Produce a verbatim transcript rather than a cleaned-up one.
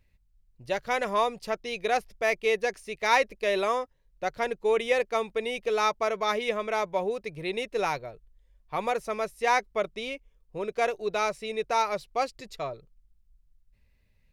जखन हम क्षतिग्रस्त पैकेजक शिकायत कयलहुँ तखन कोरियर कंपनीक लापरवाही हमरा बहुत घृणित लागल। हमर समस्याक प्रति हुनकर उदासीनता स्पष्ट छल।